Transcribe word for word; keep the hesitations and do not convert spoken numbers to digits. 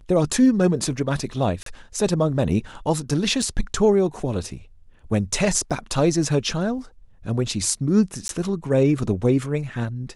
There are two moments of dramatic life, set among many, of delicious pictorial quality. When Tess baptizes her child, and when she smooths its little grave with a wavering hand.